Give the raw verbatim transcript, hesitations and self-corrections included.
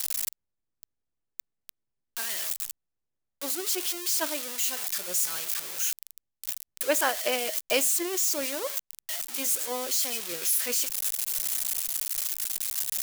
Aynen. Uzun çekilmiş daha yumuşak tada sahip olur. Mesela e, espressoyu biz o şey diyoruz, kaşık